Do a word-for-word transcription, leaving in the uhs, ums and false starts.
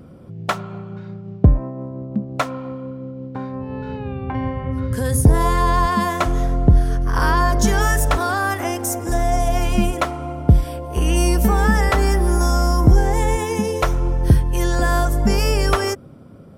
Cause I, I just can't explain, even in the way you love me with